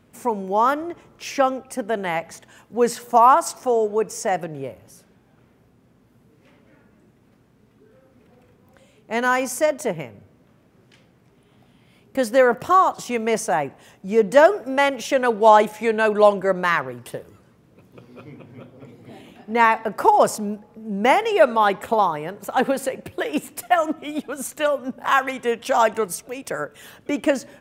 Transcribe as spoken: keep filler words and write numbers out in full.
from one chunk to the next was fast forward seven years. And I said to him, because there are parts you miss out. You don't mention a wife you're no longer married to. Now, of course, many of my clients, I would say, please tell me you're still married to a childhood sweetheart, because